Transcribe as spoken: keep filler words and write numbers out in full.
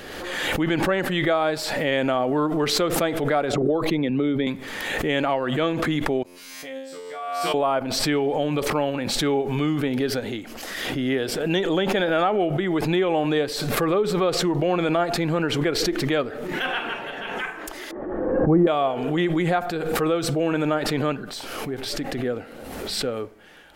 We've been praying for you guys, and uh, we're we're so thankful God is working and moving in our young people. And so God's still alive and still on the throne and still moving, isn't He? He is. Lincoln, and I will be with Neil on this. For those of us who were born in the nineteen hundreds, we've got to stick together. We um we we have to. For those born in the nineteen hundreds, we have to stick together. So.